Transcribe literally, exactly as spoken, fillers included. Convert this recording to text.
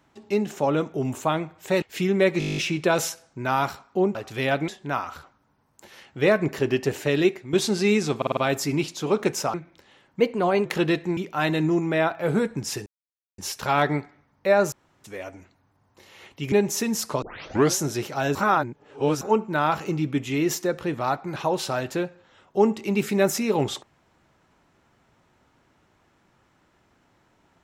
in vollem Umfang fällt. Vielmehr geschieht das nach und bald werdend nach. Werden Kredite fällig, müssen sie, soweit sie nicht zurückgezahlt, mit neuen Krediten, die einen nunmehr erhöhten Zins tragen, ersetzt werden. Die Zinskosten müssen sich also an und nach in die Budgets der privaten Haushalte und in die Finanzierungskosten